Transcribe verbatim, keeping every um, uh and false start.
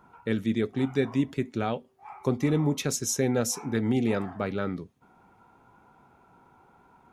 El videoclip de Deep It Loud contiene muchas escenas de Milian bailando.